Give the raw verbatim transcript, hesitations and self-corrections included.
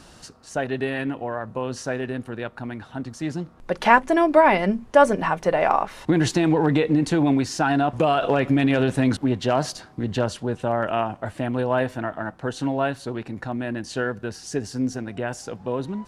sighted in or our bows sighted in for the upcoming hunting season. But Captain O'Brien doesn't have today off. We understand what we're getting into when we sign up, but like many other things, we adjust. We adjust with our, uh, our family life and our, our personal life so we can come in and serve the citizens and the guests of Bozeman.